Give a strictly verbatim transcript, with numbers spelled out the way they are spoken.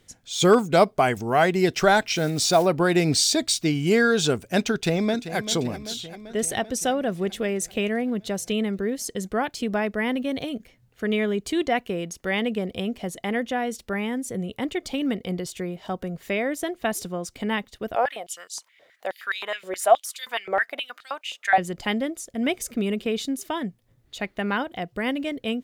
Served up by Variety Attractions, celebrating sixty years of entertainment excellence. This episode of Which Way is Catering with Justine and Bruce is brought to you by Brannigan Incorporated. For nearly two decades, Brannigan Incorporated has energized brands in the entertainment industry, helping fairs and festivals connect with audiences. Their creative, results-driven marketing approach drives attendance and makes communications fun. Check them out at brannigan inc